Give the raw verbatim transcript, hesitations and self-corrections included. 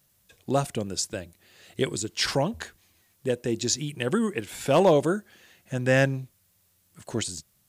left on this thing. It was a trunk that they just eaten everywhere. It fell over, and then, of course, it's